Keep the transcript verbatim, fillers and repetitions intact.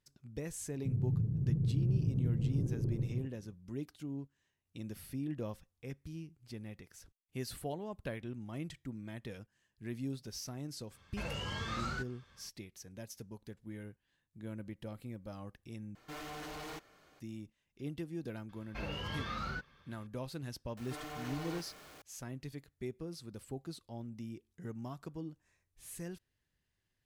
best-selling book, The Genie in Your Genes, has been hailed as a breakthrough in the field of epigenetics. His follow-up title, Mind to Matter, reviews the science of peak mental states. And that's the book that we're going to be talking about in the interview that I'm going to do with him. Now, Dawson has published numerous scientific papers with a focus on the remarkable self